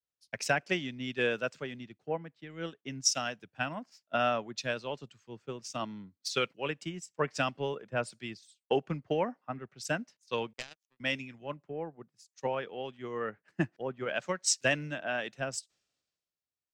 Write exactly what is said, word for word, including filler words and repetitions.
Exactly. You need a, that's why you need a core material inside the panels, uh, which has also to fulfill some certain qualities. For example, it has to be open pore, one hundred percent. So gas remaining in one pore would destroy all your all your efforts. Then uh, it has